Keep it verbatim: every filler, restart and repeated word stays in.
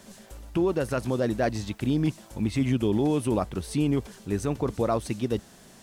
Todas as modalidades de crime, homicídio doloso, latrocínio, lesão corporal seguida